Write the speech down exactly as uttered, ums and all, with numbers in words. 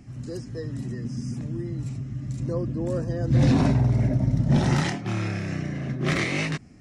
This baby is sweet. No door handle.